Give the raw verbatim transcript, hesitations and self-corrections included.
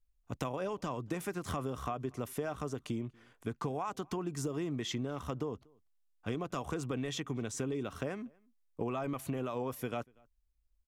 אתה רואה אותה עודפת את חברך בטלפיה החזקים, וקורעת אותו לגזרים בשיניה החדות. האם אתה אוחז בנשק ומנסה להילחם? או אולי מפנה לעורף ורץ?